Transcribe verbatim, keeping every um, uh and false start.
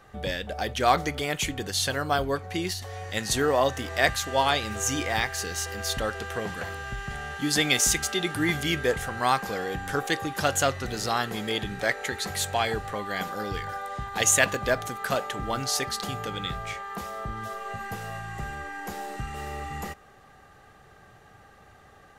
bed, I jog the gantry to the center of my workpiece and zero out the X, Y, and Z axis and start the program. Using a sixty degree V-bit from Rockler, it perfectly cuts out the design we made in Vectric's Expire program earlier. I set the depth of cut to one sixteenth of an inch.